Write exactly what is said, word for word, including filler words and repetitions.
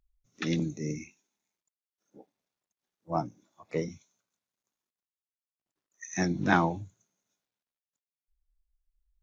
in the one. Okay, and now